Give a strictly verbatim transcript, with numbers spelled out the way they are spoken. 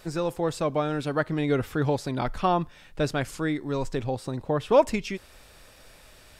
Zillow for sale by owners, I recommend you go to free wholesaling dot com. That's my free real estate wholesaling course where I'll teach you